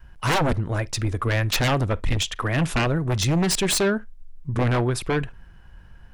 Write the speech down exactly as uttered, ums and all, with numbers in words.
"I wouldn't like to be the grandchild of a pinched grandfather, would you, Mister Sir?" Bruno whispered.